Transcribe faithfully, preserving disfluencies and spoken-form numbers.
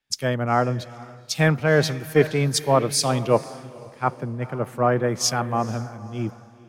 this game in Ireland. Ten players from the fifteen squad have signed up. Captain Nicola Friday, Sam Monaghan and Niamh